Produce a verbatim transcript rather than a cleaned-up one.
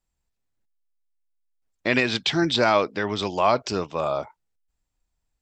And as it turns out, there was a lot of uh,